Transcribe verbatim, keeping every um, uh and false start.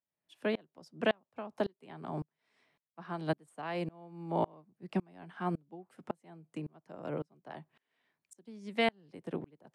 för att hjälpa oss att prata lite grann om vad handlar design om och hur kan man göra en handbok för patientinnovatörer och sånt där. Så det är väldigt roligt att